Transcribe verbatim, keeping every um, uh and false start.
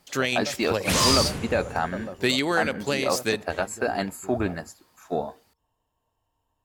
strange Als sie aus dem Urlaub wiederkamen, that you were in a place that ein Vogelnest vor.